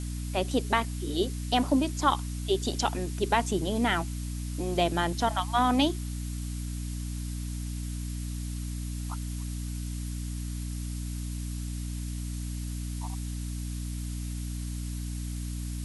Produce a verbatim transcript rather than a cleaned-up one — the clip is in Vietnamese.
cái thịt ba chỉ em không biết chọn thì chị chọn thịt ba chỉ như thế nào để mà cho nó ngon ấy.